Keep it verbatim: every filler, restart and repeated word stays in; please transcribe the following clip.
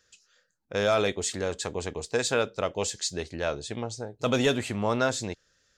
Ε, άλλα είκοσι χιλιάδες εξακόσια είκοσι τέσσερα, τετρακόσιες εξήντα χιλιάδες είμαστε. Τα παιδιά του χειμώνα συνεχίζουν